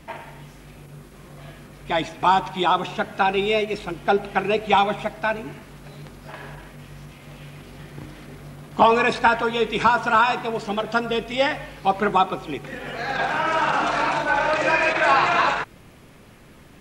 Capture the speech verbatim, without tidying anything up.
क्या इस बात की आवश्यकता नहीं है, ये संकल्प करने की आवश्यकता नहीं है? कांग्रेस का तो ये इतिहास रहा है कि वो समर्थन देती है और फिर वापस लेती है।